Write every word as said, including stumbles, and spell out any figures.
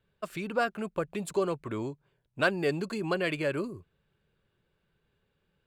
నా ఫీడ్బ్యాక్ను పట్టించుకోనప్పుడు నన్నెందుకు ఇమ్మని అడిగారు?